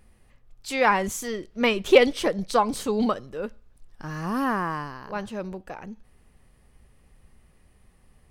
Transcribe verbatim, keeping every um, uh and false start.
居然是每天全妆出门的啊，完全不敢。